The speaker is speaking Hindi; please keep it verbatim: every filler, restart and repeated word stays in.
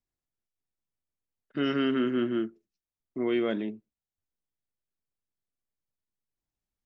हम्म हम्म हम्म हम्म हम्म, वही वाली।